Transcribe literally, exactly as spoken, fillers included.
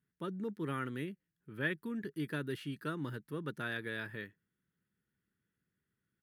पद्म पुराण में वैकुंठ एकादशी का महत्व बताया गया है।